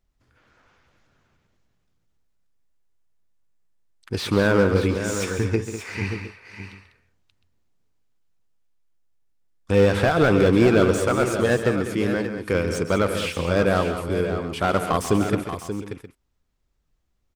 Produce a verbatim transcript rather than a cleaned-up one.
اشمعنى باريس؟ هي فعلا جميلة، بس أنا سمعت إن في هناك زبالة في الشوارع، وفي مش عارف عاصمة